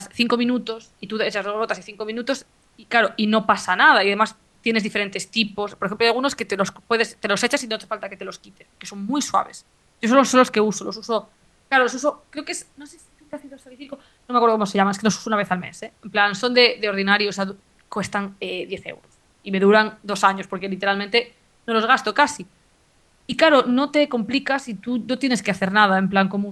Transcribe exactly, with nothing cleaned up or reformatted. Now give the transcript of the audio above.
cinco minutos y tú echas dos gotas y cinco minutos y claro, y no pasa nada. Y además tienes diferentes tipos. Por ejemplo, hay algunos que te los puedes, te los echas y no hace falta que te los quites, que son muy suaves. Yo solo son los que uso, los uso, claro, los uso, creo que es, no sé si es ácido salicílico, no me acuerdo cómo se llama, es que los uso una vez al mes, ¿eh? En plan, son de, de ordinario, o sea, cuestan eh, diez euros y me duran dos años porque literalmente no los gasto casi. Y claro, no te complicas y tú no tienes que hacer nada, en plan, como